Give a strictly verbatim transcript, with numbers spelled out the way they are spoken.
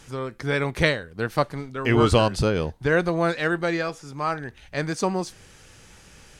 So, because they don't care. They're fucking. They're it workers. was on sale. They're the one. Everybody else is monitoring, and it's almost